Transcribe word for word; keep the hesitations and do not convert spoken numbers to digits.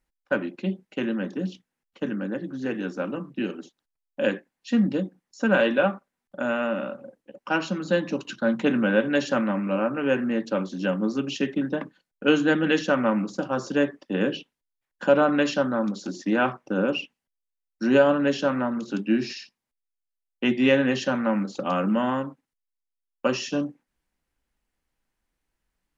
tabii ki kelimedir. Kelimeleri güzel yazalım diyoruz. Evet, şimdi sırayla e, karşımıza en çok çıkan kelimelerin eş anlamlarını vermeye çalışacağım hızlı bir şekilde. Özlemin eş anlamlısı hasrettir. Karanın eş anlamlısı siyahtır. Rüyanın eş anlamlısı düş. Hediyenin eş anlamlısı armağan. Başın